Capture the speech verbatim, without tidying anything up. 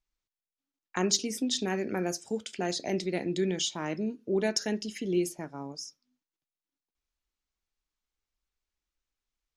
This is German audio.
Anschließend schneidet man das Fruchtfleisch entweder in dünne Scheiben oder trennt die Filets heraus.